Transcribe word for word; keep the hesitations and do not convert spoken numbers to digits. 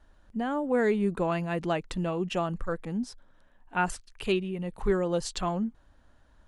"Now where are you going, I'd like to know, John Perkins?" asked Katy in a querulous tone.